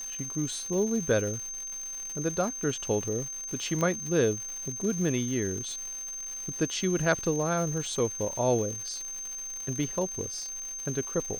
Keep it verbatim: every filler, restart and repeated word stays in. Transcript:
she grew slowly better, and the doctors told her that she might live a good many years, but that she would have to lie on her sofa always, and be helpless and a cripple.